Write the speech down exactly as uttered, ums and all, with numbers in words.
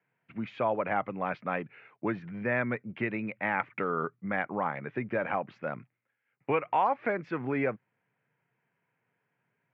we saw what happened last night was them getting after Matt Ryan. I think that helps them. But offensively,